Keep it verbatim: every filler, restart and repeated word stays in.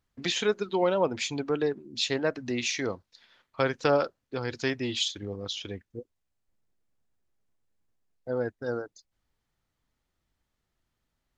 Bir süredir de oynamadım. Şimdi böyle şeyler de değişiyor. Harita haritayı değiştiriyorlar sürekli. Evet, evet.